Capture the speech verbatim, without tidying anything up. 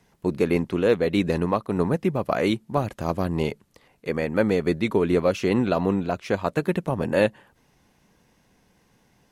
පුද්ගලයන් තුළ වැඩි දැනුමක් නොමැති බවයි වාර්තා වන්නේ. එමෙන්ම මේ වෙද්දී ගෝලීය වශයෙන් ළමුන් ලක්ෂ හතකට පමණ